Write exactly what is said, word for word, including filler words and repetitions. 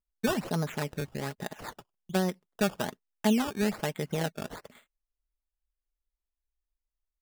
Yes, I'm a psychotherapist. But guess what? I'm not your psychotherapist.